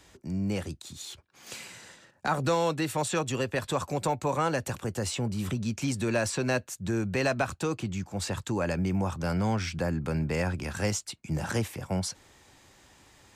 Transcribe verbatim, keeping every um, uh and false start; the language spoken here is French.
Neriki. Ardent défenseur du répertoire contemporain, l'interprétation d'Ivry Gitlis de la sonate de Béla Bartók et du concerto à la mémoire d'un ange d'Alban Berg reste une référence